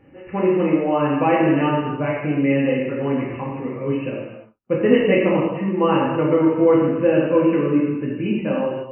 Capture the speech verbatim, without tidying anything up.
In twenty twenty-one, Biden announced his vaccine mandates are going to come through OSHA. But then it takes almost two months, November fourth and fifth, OSHA releases the details